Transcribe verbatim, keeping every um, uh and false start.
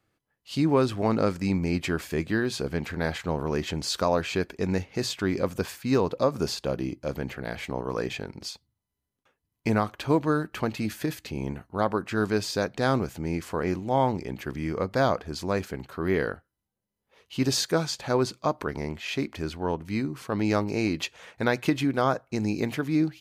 He was one of the major figures of international relations scholarship in the history of the field of the study of international relations. In October twenty fifteen, Robert Jervis sat down with me for a long interview about his life and career. He discussed how his upbringing shaped his worldview from a young age, and I kid you not, in the interview,